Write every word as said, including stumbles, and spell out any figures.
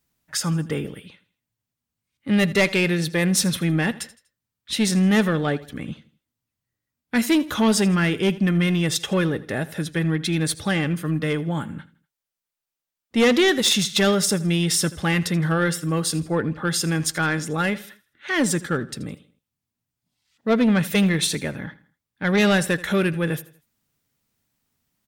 on the daily. In the decade it has been since we met, she's never liked me. I think causing my ignominious toilet death has been Regina's plan from day one. The idea that she's jealous of me supplanting her as the most important person in Sky's life has occurred to me. Rubbing my fingers together, I realize they're coated with a